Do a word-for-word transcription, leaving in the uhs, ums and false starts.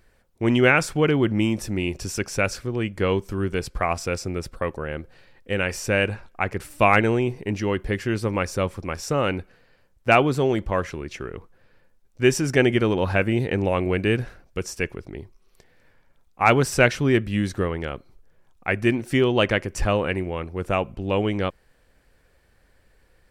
When you asked what it would mean to me to successfully go through this process in this program, and I said I could finally enjoy pictures of myself with my son, that was only partially true. This is going to get a little heavy and long-winded, but stick with me. I was sexually abused growing up. I didn't feel like I could tell anyone without blowing up.